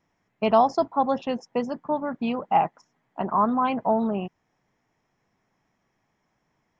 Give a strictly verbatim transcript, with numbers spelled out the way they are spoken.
It also publishes Physical Review X, an online-only